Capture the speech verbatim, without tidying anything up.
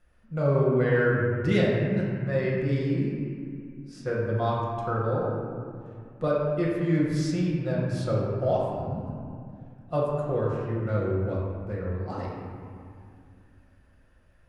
"Know where Din may be," said the Mock Turtle, "but if you've seen them so often, of course you know what they're like."